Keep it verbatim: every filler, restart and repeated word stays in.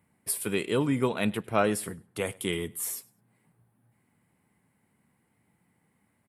for the illegal enterprise for decades.